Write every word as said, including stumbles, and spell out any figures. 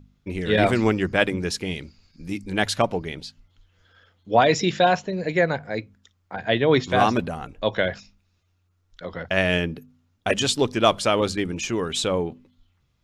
here, yeah. even when you're betting this game, the, the next couple games. Why is he fasting again? I I, I know he's fasting. Ramadan. Okay. Okay. And I just looked it up because I wasn't even sure. So